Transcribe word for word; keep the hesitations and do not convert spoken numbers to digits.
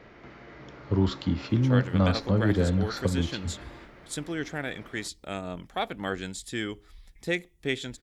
Русские фильмы charge of a на medical основе practice or реальных событий. physicians simply are trying to increase um, profit margins to take patients